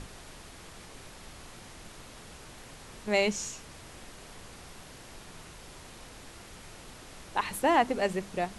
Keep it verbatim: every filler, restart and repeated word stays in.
ماشي. احسها هتبقى زفرة.